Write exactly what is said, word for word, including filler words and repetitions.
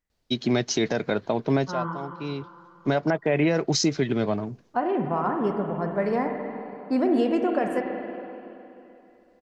कि मैं थिएटर करता हूँ, तो मैं चाहता हूँ हाँ। कि मैं अपना करियर उसी फील्ड में बनाऊं। अरे वाह, ये तो बहुत बढ़िया है। इवन ये भी तो कर सकते।